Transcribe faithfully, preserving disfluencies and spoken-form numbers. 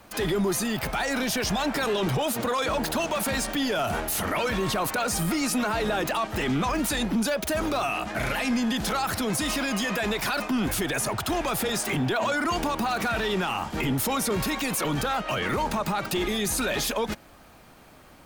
Musik, bayerische Schmankerl und Hofbräu Oktoberfestbier. Freu dich auf das Wiesn-Highlight ab dem neunzehnten September. Rein in die Tracht und sichere dir deine Karten für das Oktoberfest in der Europapark Arena. Infos und Tickets unter europapark punkt de slash oktoberfest.